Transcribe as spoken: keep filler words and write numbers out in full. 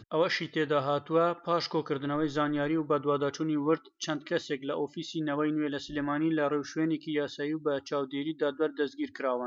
ئەوەشی تێدا هاتووە پاش کۆکردنەوەی زانیاری و بە دوواداچوونی ورد چەند کەسێک لە ئۆفیسی نەوەی نوێ لە سلێمانی لە ڕێوشوێنێکی یاسایی و بە چاودێری دادوەر دەستگیر کراون.